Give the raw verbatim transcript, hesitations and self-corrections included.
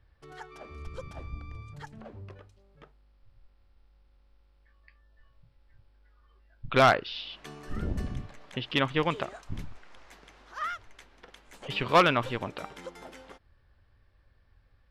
Gleich. Ich gehe noch hier runter. Ich rolle noch hier runter.